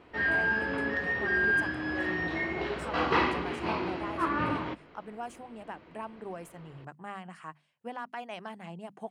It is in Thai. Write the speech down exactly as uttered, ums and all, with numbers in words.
เอาเป็นว่าช่วงนี้แบบร่ำรวยสนิงมากๆนะคะเวลาไปไหนมาไหนเนี่ยพก